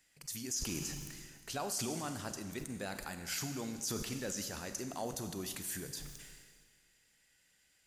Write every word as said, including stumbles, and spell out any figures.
Wie es geht. Klaus Lohmann hat in Wittenberg eine Schulung zur Kindersicherheit im Auto durchgeführt.